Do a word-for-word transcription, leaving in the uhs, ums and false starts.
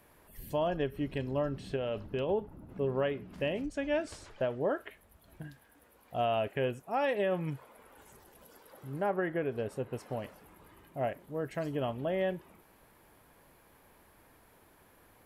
fun if you can learn to build the right things, I guess, that work. Uh, because I am not very good at this at this point. Alright, we're trying to get on land.